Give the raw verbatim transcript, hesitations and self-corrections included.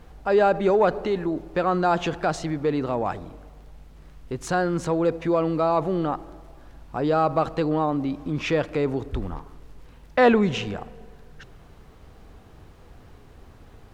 Aveva o attello per andare a cercarsi più belli travagli. E senza voler più allungare la funa, aveva bartegolando in cerca di fortuna. E Luigia.